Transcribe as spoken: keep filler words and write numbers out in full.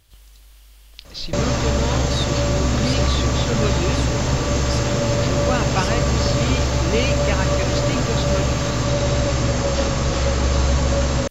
J'ai fortement ce mot-clé sur ce module, parce que je vois apparaître ici les caractéristiques de ce module.